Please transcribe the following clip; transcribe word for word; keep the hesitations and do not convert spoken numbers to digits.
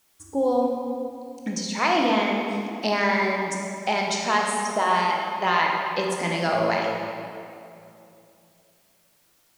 school and to try again and and trust that that it's going to go away.